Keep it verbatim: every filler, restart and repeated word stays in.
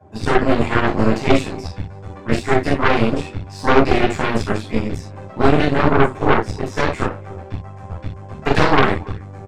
certain inherent limitations. Restricted range, slow data transfer speeds, limited number of ports, et cetera. But don't worry,